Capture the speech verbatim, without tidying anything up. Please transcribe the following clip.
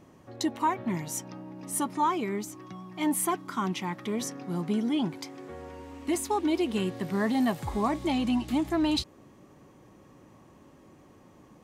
to partners, suppliers, and subcontractors will be linked. This will mitigate the burden of coordinating information